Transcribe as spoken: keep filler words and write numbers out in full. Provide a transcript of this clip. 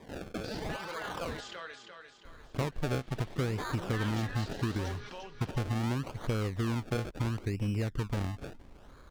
Don't forget to first before the Mountain Studio, which has an immense affair of reinforced concrete in the upper bank.